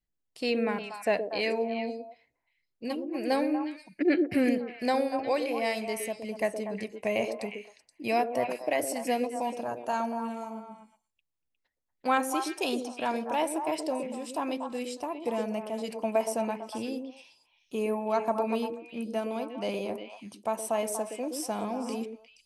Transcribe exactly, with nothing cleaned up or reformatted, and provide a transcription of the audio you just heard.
Que massa. Eu não, não, não olhei ainda esse aplicativo de perto e eu até tô precisando contratar uma, um assistente para mim, para essa questão justamente do Instagram, né? Que a gente conversando aqui, eu acabou me, me dando uma ideia de passar essa função